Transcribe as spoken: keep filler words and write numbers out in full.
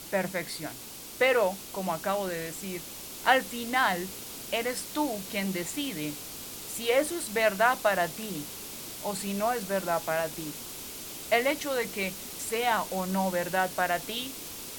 perfección. Pero, como acabo de decir, al final eres tú quien decide si eso es verdad para ti o si no es verdad para ti. El hecho de que sea o no verdad para ti